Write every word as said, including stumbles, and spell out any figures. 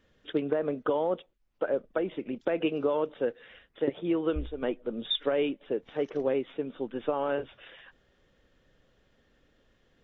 between them and God, basically begging God to, to heal them, to make them straight, to take away sinful desires.